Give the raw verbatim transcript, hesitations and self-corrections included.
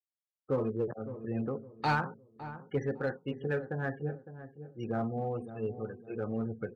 corriendo a que se practique la eutanasia, digamos, eh, por, digamos, en